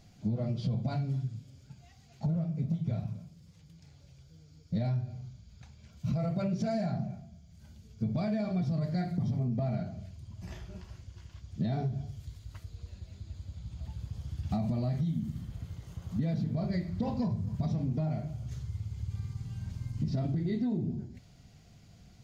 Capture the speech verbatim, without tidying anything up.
kurang sopan, kurang etika. Ya, harapan saya kepada masyarakat Pasaman Barat, ya, apalagi dia sebagai tokoh Pasaman Barat. Di samping itu,